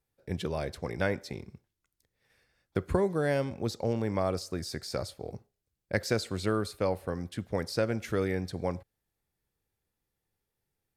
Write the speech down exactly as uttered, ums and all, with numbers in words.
in July twenty nineteen. The program was only modestly successful. Excess reserves fell from two point seven trillion dollars to one